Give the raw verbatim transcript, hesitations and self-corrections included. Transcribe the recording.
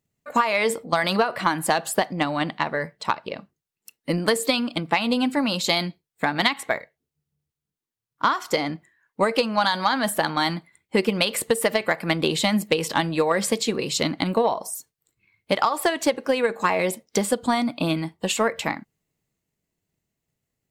requires learning about concepts that no one ever taught you, enlisting and finding information from an expert. Often, working one-on-one with someone who can make specific recommendations based on your situation and goals. It also typically requires discipline in the short term.